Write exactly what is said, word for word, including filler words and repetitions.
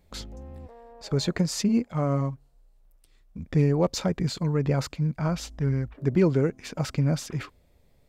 So as you can see, uh, the website is already asking us, the, the builder is asking us if